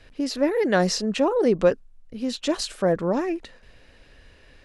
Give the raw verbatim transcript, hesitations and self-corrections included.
He's very nice and jolly, but he's just Fred Wright.